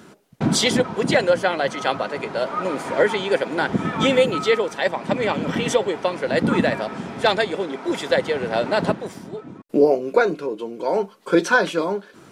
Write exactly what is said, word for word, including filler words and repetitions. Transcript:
其实不见得上来就想把他给他弄死，而是一个什么呢？因为你接受采访，他们想用黑社会方式来对待他，让他以后你不许再接受他，那他不服。王冠涛仲讲，佢猜想